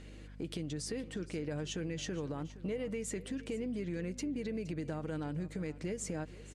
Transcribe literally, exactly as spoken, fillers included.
İkincisi, Türkiye ile haşır neşir olan, neredeyse Türkiye'nin bir yönetim birimi gibi davranan hükümetle siyaset